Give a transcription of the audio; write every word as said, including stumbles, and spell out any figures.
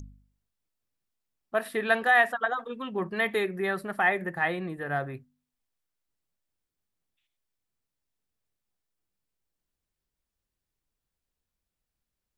पर श्रीलंका ऐसा लगा बिल्कुल घुटने टेक दिए, उसने फाइट दिखाई ही नहीं जरा भी।